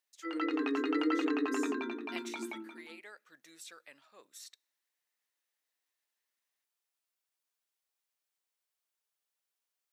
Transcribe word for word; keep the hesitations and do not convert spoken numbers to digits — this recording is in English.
And she's the creator, producer, and host